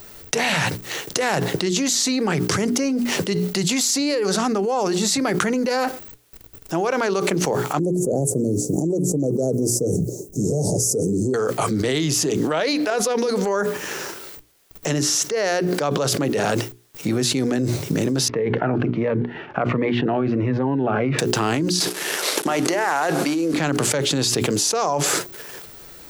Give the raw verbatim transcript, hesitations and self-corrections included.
Dad, Dad, did you see my printing? Did, did you see it? It was on the wall. Did you see my printing, Dad? Now, what am I looking for? I'm looking for affirmation. I'm looking for my dad to say, yes, and you're amazing, right? That's what I'm looking for. And instead, God bless my dad. He was human. He made a mistake. I don't think he had affirmation always in his own life at times. My dad, being kind of perfectionistic himself,